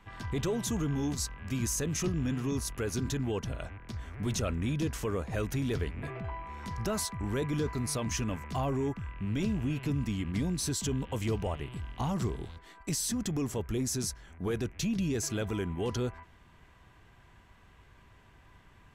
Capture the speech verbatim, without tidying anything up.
It also removes the essential minerals present in water, which are needed for a healthy living. Thus, regular consumption of R O may weaken the immune system of your body. R O is suitable for places where the T D S level in water